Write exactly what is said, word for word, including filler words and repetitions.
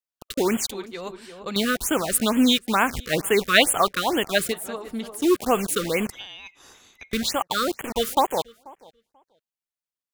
Tonstudio. Und ich habe sowas noch nie gemacht. Also ich weiß auch gar nicht, was jetzt so auf mich zukommt. So Mensch, ich bin schon arg überfordert.